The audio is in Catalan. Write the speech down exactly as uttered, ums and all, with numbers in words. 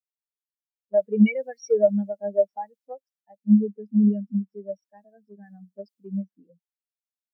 La primera versió del navegador Firefox ha tingut dos milions i mig de descàrregues durant els dos primers dies.